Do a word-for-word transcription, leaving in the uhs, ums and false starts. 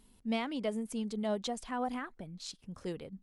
Mammy doesn't seem to know just how it happened, she concluded.